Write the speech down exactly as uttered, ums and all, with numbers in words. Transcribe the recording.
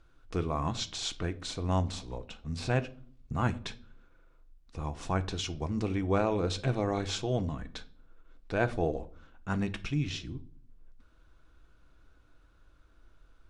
The last spake Sir Launcelot, and said, Knight, thou fightest wonderly well as ever I saw knight. Therefore, an it please you,